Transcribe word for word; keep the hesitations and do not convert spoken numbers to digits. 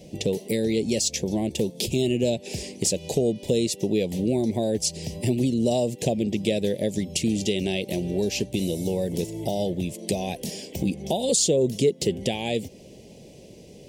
area. Yes, Toronto, Canada is a cold place, but we have warm hearts, and we love coming together every Tuesday night and worshiping the Lord with all we've got. We also get to dive